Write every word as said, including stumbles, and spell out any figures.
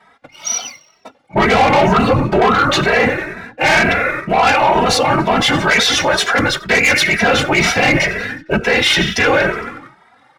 We got over the border today, and why all of us aren't a bunch of racist white supremacist bigots because we think that they should do it.